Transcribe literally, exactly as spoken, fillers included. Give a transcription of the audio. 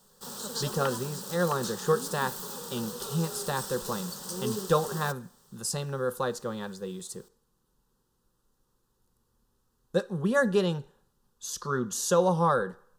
because these airlines are short-staffed and can't staff their planes and don't have the same number of flights going out as they used to. That we are getting screwed so hard